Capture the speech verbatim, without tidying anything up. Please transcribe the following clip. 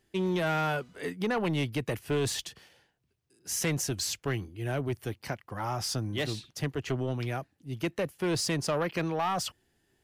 Uh, you know, when you get that first sense of spring, you know, with the cut grass and yes. the temperature warming up, you get that first sense, I reckon, last